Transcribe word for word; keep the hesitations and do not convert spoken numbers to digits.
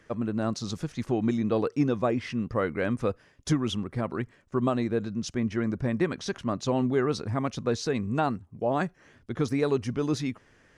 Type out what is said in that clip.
Government announces a fifty-four million dollars innovation program for tourism recovery from money they didn't spend during the pandemic. Six months on, where is it? How much have they seen? None. Why? Because the eligibility